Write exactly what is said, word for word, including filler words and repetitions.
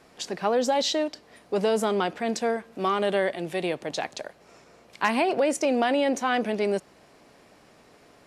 The colors I shoot with those on my printer, monitor, and video projector. I hate wasting money and time printing this